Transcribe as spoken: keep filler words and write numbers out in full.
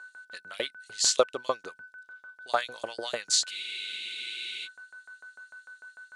At night, he slept among them, lying on a lion's skin.